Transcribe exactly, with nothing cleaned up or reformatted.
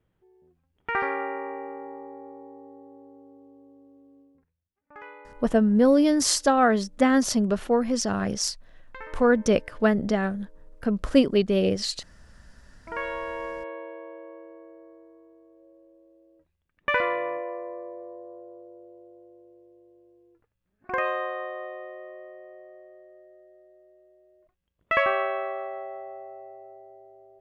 With a million stars dancing before his eyes, poor Dick went down, completely dazed.